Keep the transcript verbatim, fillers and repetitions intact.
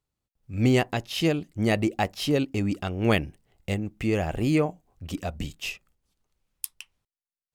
Mia achiel nyadi achiel ewi ang'wen en piero ariyo gi abich.